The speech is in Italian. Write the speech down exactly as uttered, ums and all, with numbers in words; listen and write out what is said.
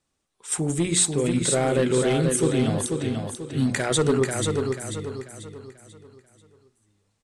Fu visto, Fu visto entrare Lorenzo di notte in casa dello zio.